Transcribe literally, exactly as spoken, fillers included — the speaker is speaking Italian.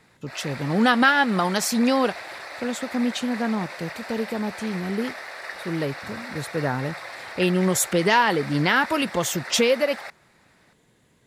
Succedono. Una mamma, una signora, con la sua camicina da notte, tutta ricamatina, lì, sul letto di ospedale. E in un ospedale di Napoli può succedere